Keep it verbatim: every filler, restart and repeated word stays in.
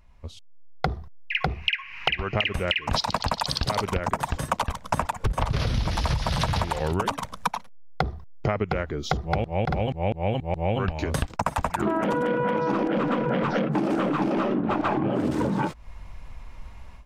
Let's we're type of daggers. Type of daggers. Glory. Type of daggers. All, all, all, all, all, all, all, all. Kid.